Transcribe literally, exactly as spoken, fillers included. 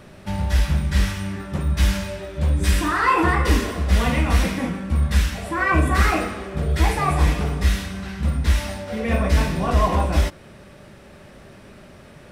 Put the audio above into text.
Sai hả? Ngoài đây rồi. Sai sai. Sai sai sai. Đi về ngoài